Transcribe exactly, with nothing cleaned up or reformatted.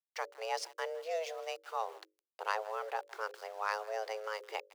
struck me as unusually cold, but I warmed up promptly while wielding my pick.